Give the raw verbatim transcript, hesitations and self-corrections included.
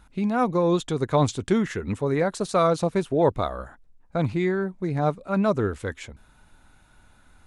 He now goes to the Constitution for the exercise of his war power, and here we have another fiction.